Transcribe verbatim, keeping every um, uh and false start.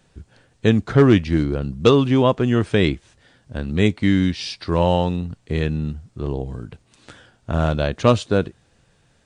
encourage you and build you up in your faith and make you strong in the Lord. And I trust that